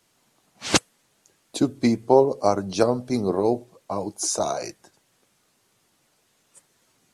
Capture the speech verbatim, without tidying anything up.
Two people are jumping rope outside.